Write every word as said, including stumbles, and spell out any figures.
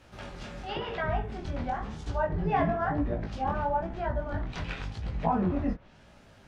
Hey, nice, Cecilia. What's the other one? Yeah, what is the other one? Wow, look at this.